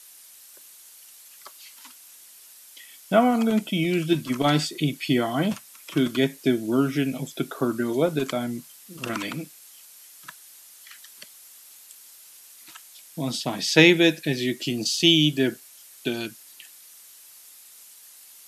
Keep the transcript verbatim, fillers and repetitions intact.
Now I'm going to use the device A P I to get the version of the Cordova that I'm running. Once I save it, as you can see, the, the